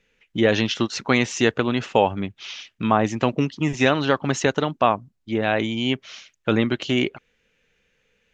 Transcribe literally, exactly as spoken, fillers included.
E a gente tudo se conhecia pelo uniforme. Mas então com quinze anos já comecei a trampar. E aí eu lembro que